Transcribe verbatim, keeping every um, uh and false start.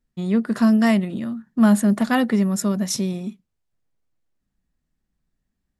よく考えるんよ。まあ、その宝くじもそうだし、